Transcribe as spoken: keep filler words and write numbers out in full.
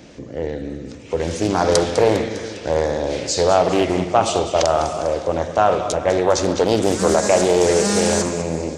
eh, por encima del tren eh, se va a abrir un paso para eh, conectar la calle Washington Irving con la calle eh,